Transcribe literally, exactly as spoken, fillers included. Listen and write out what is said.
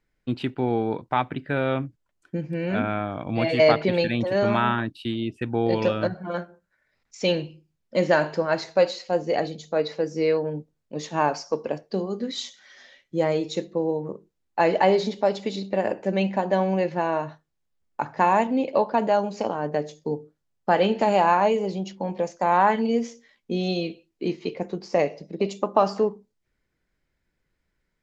Tem, tipo, páprica, Uhum. ah, um monte de É, páprica diferente, pimentão. tomate, Eu tô- cebola. aham. Sim, exato. Acho que pode fazer, a gente pode fazer um, um churrasco para todos. E aí, tipo, aí, aí a gente pode pedir para também cada um levar a carne, ou cada um, sei lá, dá tipo quarenta reais, a gente compra as carnes e, e fica tudo certo. Porque, tipo, eu posso.